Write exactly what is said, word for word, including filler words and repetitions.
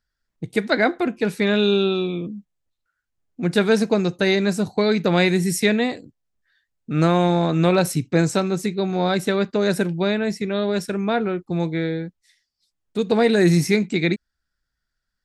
Es que es bacán porque al final, muchas veces cuando estáis en esos juegos y tomáis decisiones, no, no las hacís pensando así como, ay, si hago esto voy a ser bueno y si no voy a ser malo. Es como que tú tomáis la decisión que queréis.